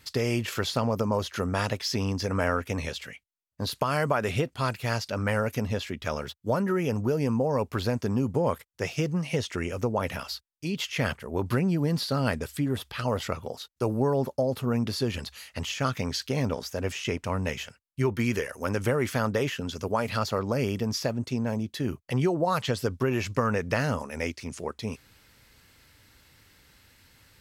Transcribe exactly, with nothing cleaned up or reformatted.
staged for some of the most dramatic scenes in American history. Inspired by the hit podcast American History Tellers, Wondery and William Morrow present the new book, The Hidden History of the White House. Each chapter will bring you inside the fierce power struggles, the world-altering decisions, and shocking scandals that have shaped our nation. You'll be there when the very foundations of the White House are laid in seventeen ninety-two, and you'll watch as the British burn it down in eighteen fourteen.